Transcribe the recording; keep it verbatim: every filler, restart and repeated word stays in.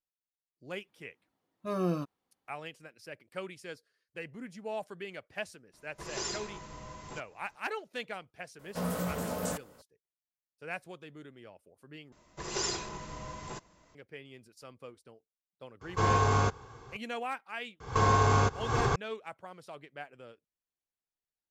Late kick. I'll answer that in a second. Cody says, they booted you off for being a pessimist. That's it. Cody, no, I, I don't think I'm pessimistic. I'm just realistic. So that's what they booted me off for, for being opinions that some folks don't don't agree with. And you know, I, I on that note, I promise I'll get back to the